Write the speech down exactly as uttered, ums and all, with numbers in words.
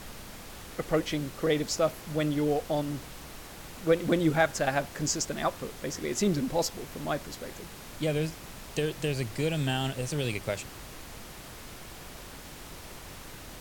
approaching creative stuff when you're on, when when you have to have consistent output. Basically, it seems impossible from my perspective. Yeah, there's there there's a good amount. That's a really good question.